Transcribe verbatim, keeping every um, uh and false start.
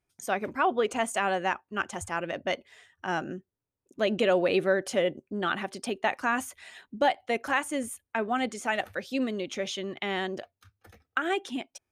So I can probably test out of that, not test out of it, but um, like get a waiver to not have to take that class. But the classes I wanted to sign up for human nutrition, and I can't